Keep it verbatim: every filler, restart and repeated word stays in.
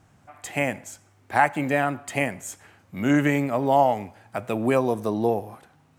tents, packing down tents, moving along at the will of the Lord.